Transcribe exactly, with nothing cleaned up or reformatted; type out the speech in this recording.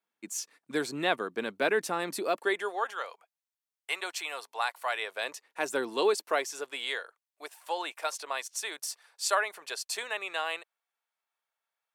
There's never been a better time to upgrade your wardrobe. Indochino's Black Friday event has their lowest prices of the year, with fully customized suits starting from just two ninety-nine